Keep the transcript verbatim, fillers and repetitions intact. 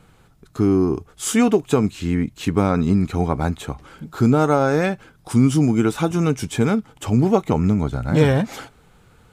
그 수요 독점 기, 기반인 경우가 많죠. 그 나라의 군수 무기를 사주는 주체는 정부밖에 없는 거잖아요. 예.